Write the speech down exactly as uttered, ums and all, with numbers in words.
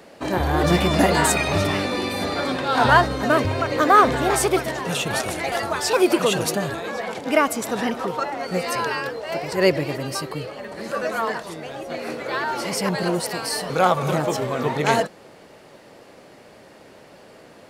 Ah, ma che bella seduta. Amal, Amal, Amal, vieni a sederti. Lasciala stare. Siediti con me. Stare. Grazie, sto bene qui. Lizzie, ti piacerebbe che venisse qui? Sei sempre lo stesso. Bravo, bravo, complimenti.